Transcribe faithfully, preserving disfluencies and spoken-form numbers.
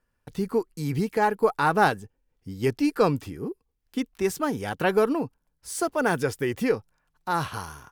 माथिको इभी कारको आवाज यति कम थियो कि त्यसमा यात्रा गर्नु सपना जस्तै थियो। आहा!